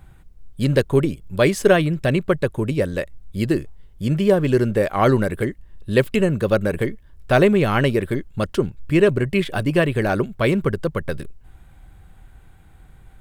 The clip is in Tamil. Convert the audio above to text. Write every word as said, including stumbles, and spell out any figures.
இந்தக் கொடி வைஸ்ராயின் தனிப்பட்ட கொடி அல்ல, இது இந்தியாவிலிருந்த ஆளுநர்கள், லெஃப்டினன்ட் கவர்னர்கள், தலைமை ஆணையர்கள் மற்றும் பிற பிரிட்டிஷ் அதிகாரிகளாலும் பயன்படுத்தப்பட்டது.